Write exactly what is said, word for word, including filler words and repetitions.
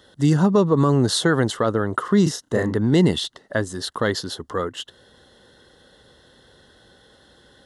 The hubbub among the servants rather increased than diminished as this crisis approached.